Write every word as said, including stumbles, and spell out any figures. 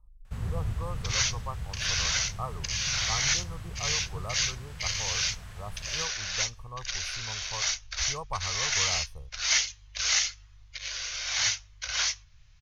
তুৰস্কৰ জলপ্ৰপাত অঞ্চলত আৰু টাংগেল নদী আৰু কোলাব নদীৰ কাষৰ ৰাষ্ট্ৰীয় উদ্যানখনৰ পশ্চিম অংশত থিয় পাহাৰৰ গৰা আছে।